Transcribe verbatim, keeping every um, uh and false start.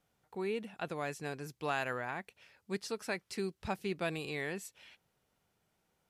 otherwise known as bladderwrack, which looks like two puffy bunny ears.